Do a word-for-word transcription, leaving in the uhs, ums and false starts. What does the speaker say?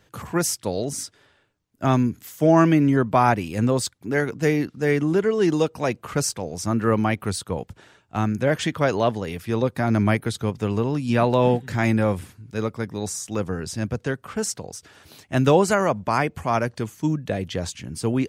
crystals um, form in your body, and those they they literally look like crystals under a microscope. Um, they're actually quite lovely. If you look on a microscope, they're little yellow kind of, they look like little slivers, and, but they're crystals. And those are a byproduct of food digestion. So we